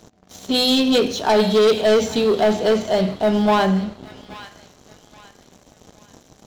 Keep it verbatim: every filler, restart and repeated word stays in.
C H I J S U S S N M one.